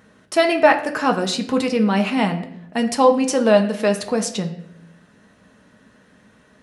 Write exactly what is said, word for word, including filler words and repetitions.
Turning back the cover, she put it in my hand and told me to learn the first question.